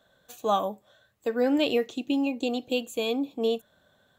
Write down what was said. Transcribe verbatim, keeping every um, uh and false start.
flow. The room that you're keeping your guinea pigs in needs